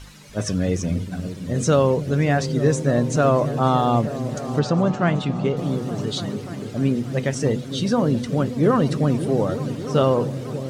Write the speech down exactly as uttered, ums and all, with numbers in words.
That's amazing. And so let me ask you this then. So um, for someone trying to get in your position, I mean, like I said, she's only twenty, you're only twenty-four. So